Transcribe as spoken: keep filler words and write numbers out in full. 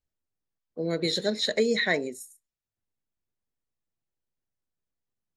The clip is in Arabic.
وما بيشغلش أي حيز.